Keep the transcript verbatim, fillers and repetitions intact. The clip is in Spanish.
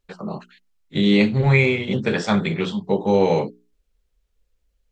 ¿no? Y es muy interesante, incluso un poco